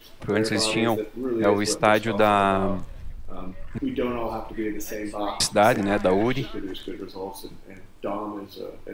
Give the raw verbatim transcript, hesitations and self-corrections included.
Antes eles tinham é, o estádio da cidade, né, da U R I.